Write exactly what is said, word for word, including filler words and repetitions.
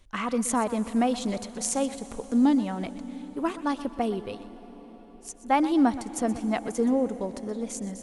I had inside information that it was safe to put the money on it. You act like a baby. Then he muttered something that was inaudible to the listeners.